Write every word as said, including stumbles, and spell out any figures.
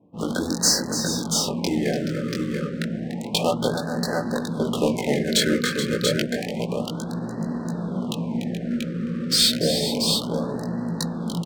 Slow, slow.